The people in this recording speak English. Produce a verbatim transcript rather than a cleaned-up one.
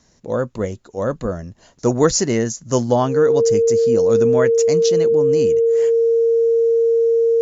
or a break or a burn, the worse it is, the longer it will take to heal, or the more attention it will need.